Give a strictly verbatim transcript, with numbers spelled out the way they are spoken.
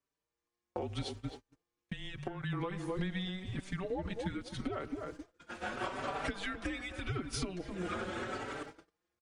I'll just be part of your life. Maybe if you don't want me to, that's too bad. Because you're paying me to do it. So